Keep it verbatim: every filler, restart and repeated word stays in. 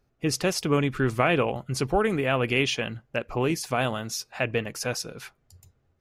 His testimony proved vital in supporting the allegation that police violence had been excessive.